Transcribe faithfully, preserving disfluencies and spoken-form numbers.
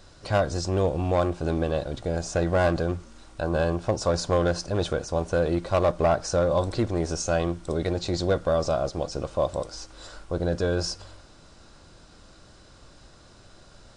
Characters zero and one for the minute. We're going to say random, and then font size smallest, image width one thirty, colour black. So I'm keeping these the same, but we're going to choose a web browser as Mozilla Firefox. What we're going to do is